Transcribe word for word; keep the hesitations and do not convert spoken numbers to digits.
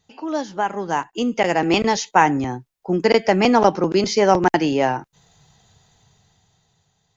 La pel·lícula es va rodar íntegrament a Espanya, concretament a la província d'Almeria.